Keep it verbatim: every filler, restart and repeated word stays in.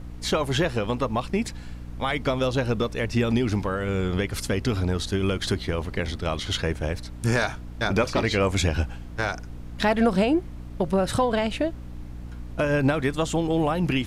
iets over zeggen, want dat mag niet. Maar ik kan wel zeggen dat R T L Nieuws een paar uh, een week of twee terug een heel stu- leuk stukje over kerncentrales geschreven heeft. Ja, ja dat precies. Kan ik erover zeggen. Ja. Ga je er nog heen? Op uh, schoolreisje? Uh, nou, dit was een online brief.